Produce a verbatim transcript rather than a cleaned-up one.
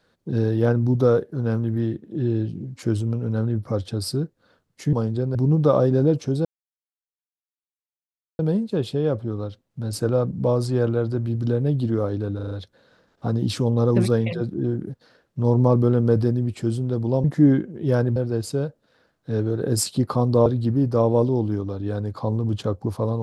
E, yani bu da önemli bir e, çözümün önemli bir parçası. Çünkü olmayınca bunu da aileler çözemeyince şey yapıyorlar. Mesela bazı yerlerde birbirlerine giriyor aileler. Hani iş onlara Tabii uzayınca ki. e, normal böyle medeni bir çözüm de bulamıyor. Çünkü yani neredeyse e, böyle eski kan dağı gibi davalı oluyorlar. Yani kanlı bıçaklı falan